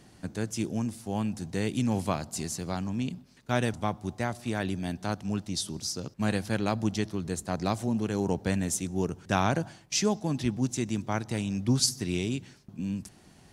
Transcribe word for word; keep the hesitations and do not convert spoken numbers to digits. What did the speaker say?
un fond de inovație, se va numi, care va putea fi alimentat multisursă, mă refer la bugetul de stat, la fonduri europene, sigur, dar și o contribuție din partea industriei,